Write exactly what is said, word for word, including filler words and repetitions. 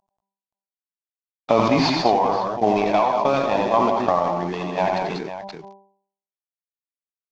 Of these four, only Alpha and Omicron remain active.